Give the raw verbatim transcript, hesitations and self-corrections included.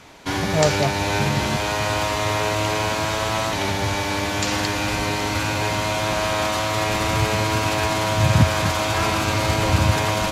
Opa.